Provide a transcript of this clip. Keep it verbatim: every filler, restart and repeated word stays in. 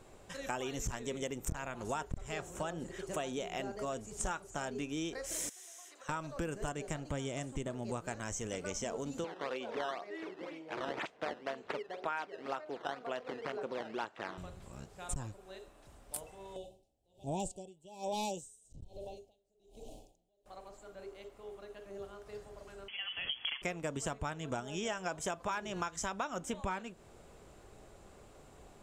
Kali ini Sanjay menjadi saran. What happened? Pak Y N kocak tadi, hampir tarikan Pak Y N tidak membuahkan hasil ya guys ya. Untuk Korijo respect dan cepat melakukan plating ke bagian belakang. Kocak. Awas Korijo, awas. Ada balikan sedikit. Para pasukan dari Eko, mereka kehilangan tempo permainan. Ken nggak bisa panik bang. Iya nggak bisa panik, maksa banget sih panik.